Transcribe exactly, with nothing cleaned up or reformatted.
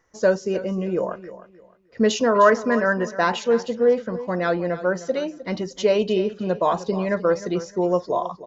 Associate in New York. Commissioner Roisman earned his bachelor's degree from Cornell University and his J D from the Boston University School of Law.